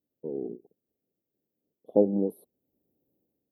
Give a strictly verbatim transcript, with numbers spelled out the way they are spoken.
وحمص